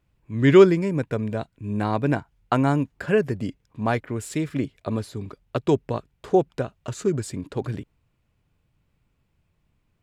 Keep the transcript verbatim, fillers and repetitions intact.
ꯃꯤꯔꯣꯜꯂꯤꯉꯩ ꯃꯇꯝꯗ ꯅꯥꯕꯅ ꯑꯉꯥꯡ ꯈꯔꯗꯗꯤ ꯃꯥꯏꯀ꯭ꯔꯣꯁꯦꯐꯂꯤ ꯑꯃꯁꯨꯡ ꯑꯇꯣꯞꯄ ꯊꯣꯞꯇ ꯑꯁꯣꯏꯕꯁꯤꯡ ꯊꯣꯛꯍꯜꯂꯤ꯫